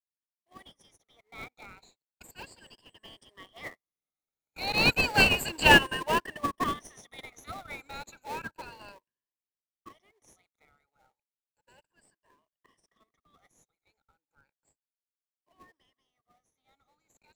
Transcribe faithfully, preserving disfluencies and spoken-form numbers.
Mornings used to be a mad dash, especially when it came to managing my hair. Good evening, ladies and gentlemen. Welcome to what promises to be an exhilarating match of water polo. I didn't sleep very well. The bed was about as comfortable as sleeping on bricks. Or maybe it was the unholy sketch